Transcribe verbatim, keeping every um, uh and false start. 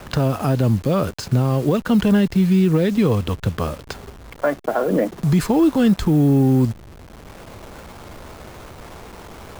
Doctor Adam Burt. Now, welcome to N I T V Radio, Doctor Burt. Thanks for having me. Before we go into